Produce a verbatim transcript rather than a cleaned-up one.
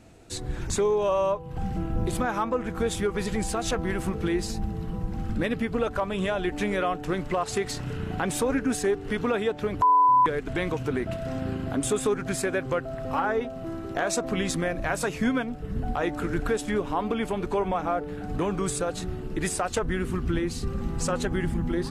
So uh, it's my humble request, you're visiting such a beautiful place. Many people are coming here, littering around, throwing plastics. I'm sorry to say, people are here throwing at the bank of the lake. I'm so sorry to say that, but I, as a policeman, as a human, I request you humbly from the core of my heart, don't do such. It is such a beautiful place, such a beautiful place.